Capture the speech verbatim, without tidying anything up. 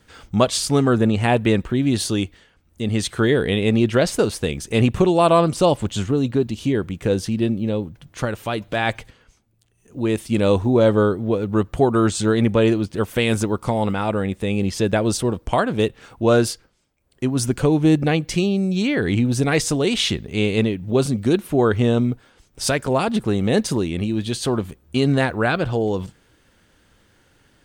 much slimmer than he had been previously in his career, and, and he addressed those things, and he put a lot on himself, which is really good to hear, because he didn't, you know, try to fight back with, you know, whoever, what, reporters or anybody that was, or fans that were calling him out or anything. And he said that was sort of part of it, was it was the covid nineteen year. He was in isolation, and it wasn't good for him psychologically, mentally, and he was just sort of in that rabbit hole of